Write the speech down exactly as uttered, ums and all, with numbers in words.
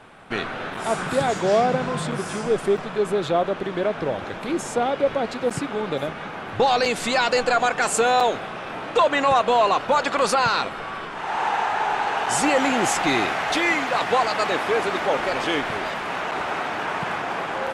Até agora não surtiu o efeito desejado a primeira troca. Quem sabe a partir da segunda, né? Bola enfiada entre a marcação. Dominou a bola, pode cruzar. Zielinski tira a bola da defesa de qualquer jeito.